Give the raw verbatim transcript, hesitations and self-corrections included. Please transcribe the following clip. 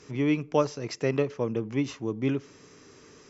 viewing pods extended from the bridge were built